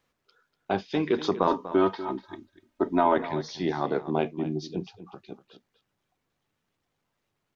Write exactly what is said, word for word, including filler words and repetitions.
I think it's about bird hunting, but now I can see how that might be misinterpreted.